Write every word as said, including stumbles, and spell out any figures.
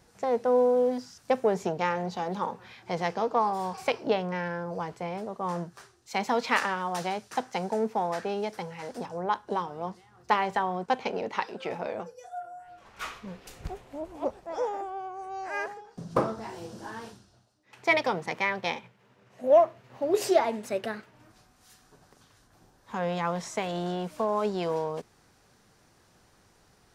即係都一半時間上堂，其實嗰個適應啊，或者嗰個寫手冊啊，或者執整功課嗰啲，一定係有甩漏咯。但係就不停要提住佢咯。嗯，好嘅，拜。即係呢個唔使交嘅。我好似係唔使交。佢有四科要。